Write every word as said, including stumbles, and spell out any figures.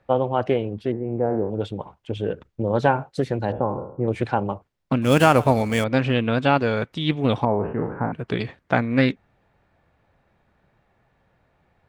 大动画电影最近应该有那个什么，就是哪吒之前才上，你有去看吗？哦，哪吒的话我没有，但是哪吒的第一部的话我是有看的，对，但那